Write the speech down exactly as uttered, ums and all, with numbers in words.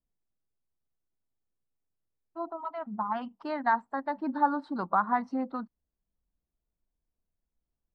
তো তোমাদের বাইকের রাস্তাটা কি ভালো ছিল, পাহাড় যেহেতু?